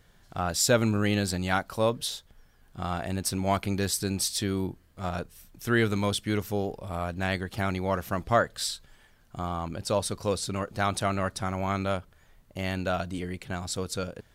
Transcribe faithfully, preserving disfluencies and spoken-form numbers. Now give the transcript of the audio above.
uh, seven marinas and yacht clubs, uh, and it's in walking distance to uh, three of the most beautiful uh, Niagara County waterfront parks. Um, it's also close to North, downtown North Tonawanda and uh, the Erie Canal, so it's a